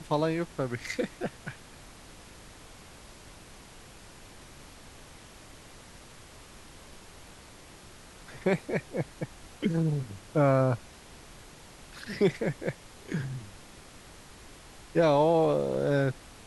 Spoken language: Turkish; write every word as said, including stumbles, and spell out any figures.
falan yok tabii. Aa, ya o evet.